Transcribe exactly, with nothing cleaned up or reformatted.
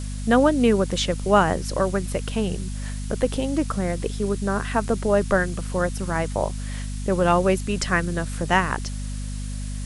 No one knew what the ship was or whence it came, but the king declared that he would not have the boy burned before its arrival. There would always be time enough for that.